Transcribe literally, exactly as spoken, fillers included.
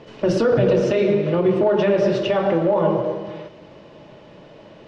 The serpent is Satan. You know, before Genesis chapter one,